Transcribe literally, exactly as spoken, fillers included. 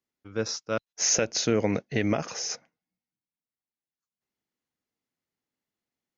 Vesta, Saturne et Mars.